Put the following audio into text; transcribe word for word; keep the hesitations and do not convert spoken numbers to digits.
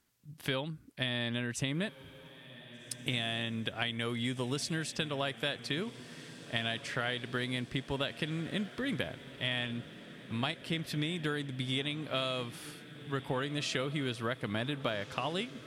film and entertainment. And I know you, the listeners, tend to like that too. And I try to bring in people that can bring that. And Mike came to me during the beginning of recording the show. He was recommended by a colleague